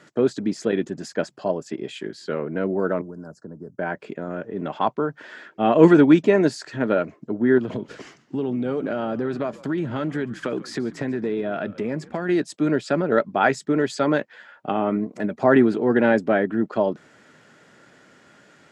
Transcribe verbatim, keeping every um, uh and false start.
supposed to be slated to discuss policy issues. So no word on when that's going to get back uh, in the hopper. Uh, over the weekend, this is kind of a, a weird little little note. Uh, there was about three hundred folks who attended a, a dance party at Spooner Summit or up by Spooner Summit. Um, and the party was organized by a group called